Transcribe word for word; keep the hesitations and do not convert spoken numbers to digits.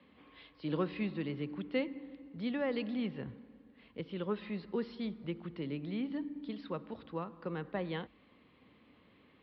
S'il refuse de les écouter, dis-le à l'Église. Et s'il refuse aussi d'écouter l'Église, qu'il soit pour toi comme un païen.